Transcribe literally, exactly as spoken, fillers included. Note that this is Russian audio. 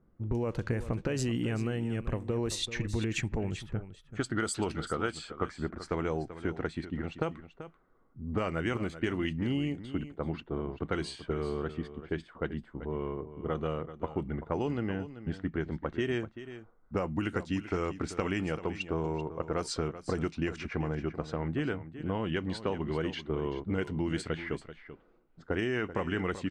была такая фантазия, и она не оправдалась чуть более чем полностью? Честно говоря, сложно сказать, как себе представлял все это российский Генштаб. Да, наверное, в первые дни, судя по тому, что пытались российские части входить в города походными колоннами, несли при этом потери, да, были какие-то представления о том, что операция пройдет легче, чем она идет на самом деле, но я бы не стал бы говорить, что на это был весь расчет. Скорее, проблемы российских